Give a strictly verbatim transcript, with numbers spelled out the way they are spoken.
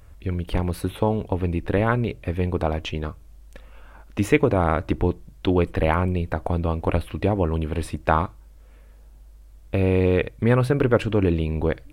Io mi chiamo Sisong, ho ventitré anni e vengo dalla Cina. Ti seguo da tipo due tre anni, da quando ancora studiavo all'università, e mi hanno sempre piaciuto le lingue.